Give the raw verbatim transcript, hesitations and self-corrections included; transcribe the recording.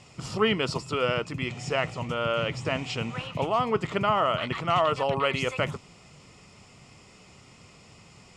three missiles to uh, to be exact on the extension, along with the Kanara, and the Kanara is already effective.